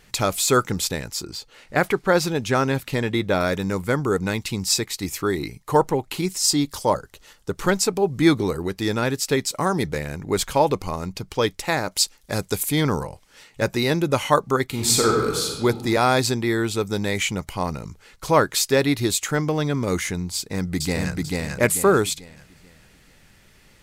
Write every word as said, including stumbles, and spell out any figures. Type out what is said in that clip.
tough circumstances. After President John F. Kennedy died in November of nineteen sixty-three, Corporal Keith C. Clark, the principal bugler with the United States Army Band, was called upon to play taps at the funeral. At the end of the heartbreaking service, with the eyes and ears of the nation upon him, Clark steadied his trembling emotions and began. began. At first,